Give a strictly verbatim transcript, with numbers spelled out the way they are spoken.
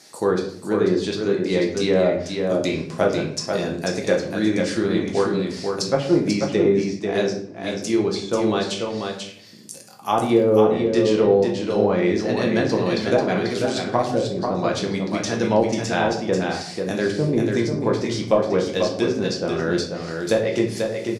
course really is just the, the idea of being present, and I think that's really truly important, especially these days as we deal with so much so much audio, audio digital, digital noise, and, and mental noise for that matter, because we're just processing so much, and we, we tend to multitask, and, and there's so many things, of course, to keep up with as business owners that it gets that it gets